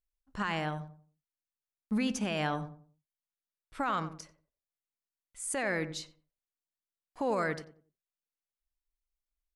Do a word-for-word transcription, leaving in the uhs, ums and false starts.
pile, retail, prompt, surge, horde.